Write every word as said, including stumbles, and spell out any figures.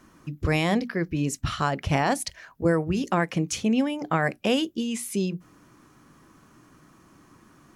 Brand Groupies podcast, where we are continuing our A E C